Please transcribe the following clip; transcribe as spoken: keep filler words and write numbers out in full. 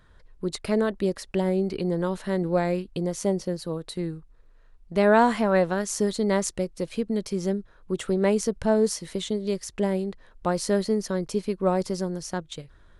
which cannot be explained in an offhand way in a sentence or two. There are, however, certain aspects of hypnotism which we may suppose sufficiently explained by certain scientific writers on the subject.